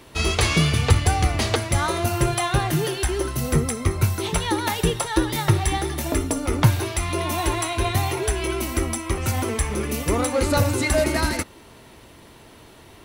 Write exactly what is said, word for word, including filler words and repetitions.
Orang besar Cileunyi.